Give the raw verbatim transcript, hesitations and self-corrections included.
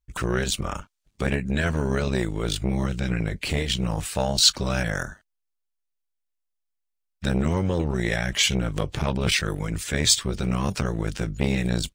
charisma, but it never really was more than an occasional false glare. The normal reaction of a publisher when faced with an author with a B in his